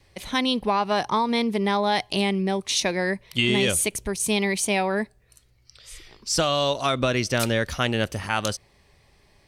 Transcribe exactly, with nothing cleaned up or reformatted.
with honey, guava, almond, vanilla, and milk sugar. Yeah. Nice six percent or sour. So our buddies down there kind enough to have us